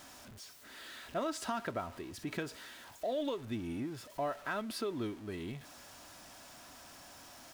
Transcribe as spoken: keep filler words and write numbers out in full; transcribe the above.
Now let's talk about these, because all of these are absolutely